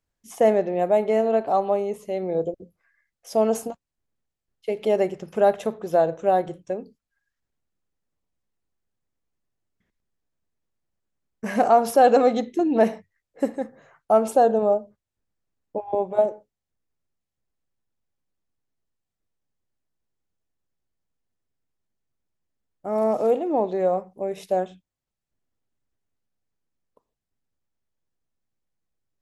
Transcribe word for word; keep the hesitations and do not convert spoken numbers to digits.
Hiç sevmedim ya. Ben genel olarak Almanya'yı sevmiyorum. Sonrasında Çekya'ya da gittim. Prag çok güzeldi. Prag'a gittim. Amsterdam'a gittin mi? Amsterdam'a. Oo, ben Aa, öyle mi oluyor o işler?